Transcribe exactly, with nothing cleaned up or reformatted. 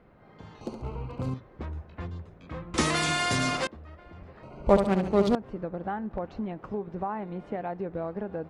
Poštovani slušalci, dobar dan. Počinje Klub dva, emisija Radio Beograda